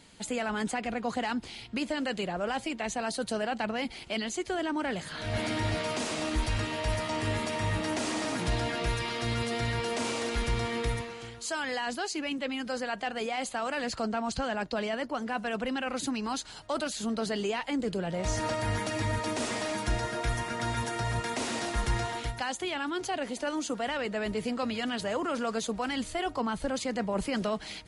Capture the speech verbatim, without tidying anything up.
Castilla-La Mancha, que recogerá Vicente Tirado. La cita es a las ocho de la tarde en el sitio de La Moraleja. Son las dos y veinte minutos de la tarde ya. A esta hora les contamos toda la actualidad de Cuenca, pero primero resumimos otros asuntos del día en titulares. Castilla-La Mancha ha registrado un superávit de veinticinco millones de euros, lo que supone el cero coma cero siete por ciento